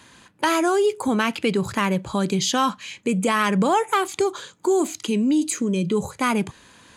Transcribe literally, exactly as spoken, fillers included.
برای کمک به دختر پادشاه به دربار رفت و گفت که میتونه دختر